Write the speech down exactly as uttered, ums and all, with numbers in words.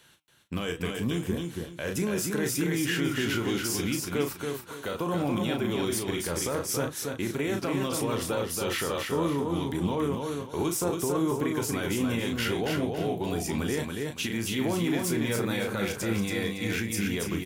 Но эта Но книга – один из красивейших и живых свитков, к которому мне довелось прикасаться и при этом наслаждаться широтою, глубиною, высотою прикосновения к живому Богу на земле через его нелицемерное хождение и житие бытия.